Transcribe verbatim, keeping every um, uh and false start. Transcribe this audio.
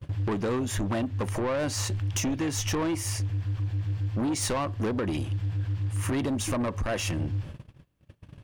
or those who went before us to this choice, we sought liberty, freedoms from oppression,